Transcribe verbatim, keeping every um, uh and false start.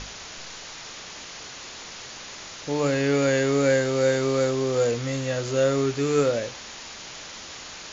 Ой, ой, ой, ой, ой, ой, меня зовут Ой.